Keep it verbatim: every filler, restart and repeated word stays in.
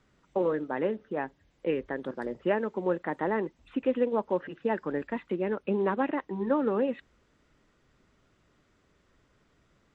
O en Valencia, eh, tanto el valenciano como el catalán sí que es lengua cooficial con el castellano. En Navarra no lo es.